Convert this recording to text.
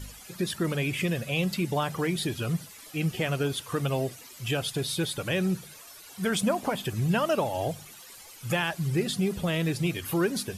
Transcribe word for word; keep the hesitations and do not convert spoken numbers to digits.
discrimination and anti-black racism in Canada's criminal justice system. And there's no question, none at all, that this new plan is needed. For instance,